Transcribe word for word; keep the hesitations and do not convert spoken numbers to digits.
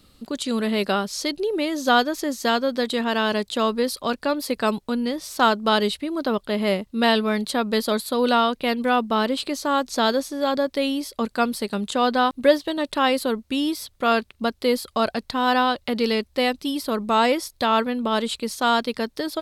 کچھ یوں رہے گا: سڈنی میں زیادہ سے زیادہ درجہ حرارت چوبیس اور کم سے کم انیس، ساتھ بارش بھی متوقع ہے۔ میلبرن چھبیس اور سولہ، کینبرا بارش کے ساتھ زیادہ سے زیادہ تیئیس اور کم سے کم چودہ، برسبن اٹھائیس اور بیس، پرتھ بتیس اور اٹھارہ، ایڈیلیڈ تینتیس اور بائیس، ڈارون بارش کے ساتھ اکتیس